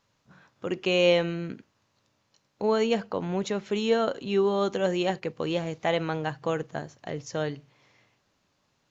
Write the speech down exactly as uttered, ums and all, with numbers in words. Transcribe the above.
porque mm, hubo días con mucho frío y hubo otros días que podías estar en mangas cortas al sol.